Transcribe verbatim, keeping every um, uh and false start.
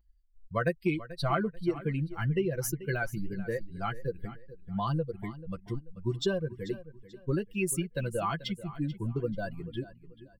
வடக்கே சாளுக்கியர்களின் அண்டை அரசுகளாக இருந்த லாட்டர்கள், மாலவர்கள் மற்றும் குர்ஜாரர்களை புலகேசி தனது ஆட்சிக்கு கீழ் கொண்டு வந்தார் என்று